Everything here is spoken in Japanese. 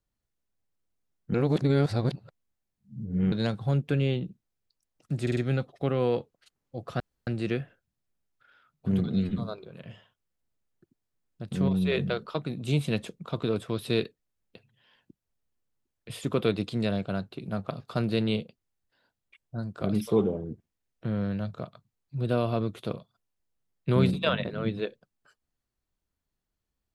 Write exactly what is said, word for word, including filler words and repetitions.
喜んでくれよ、探し、うん、で、なんか本当に自分の心を感じるうん、ことができそうなんだよね。う調整、だん、から各人生のちょ角度を調整することができるんじゃないかなっていう、なんか完全に、なんか、ありそうだよね。うん、なんか、無駄を省くと、ノイうん、ズだよね、ノイズ。